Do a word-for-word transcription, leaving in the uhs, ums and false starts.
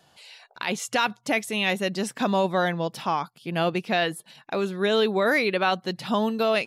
I stopped texting. I said, just come over and we'll talk, you know, because I was really worried about the tone going.